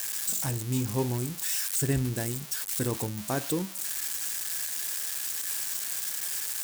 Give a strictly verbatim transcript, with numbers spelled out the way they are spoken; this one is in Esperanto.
al mi homoj fremdaj pro kompato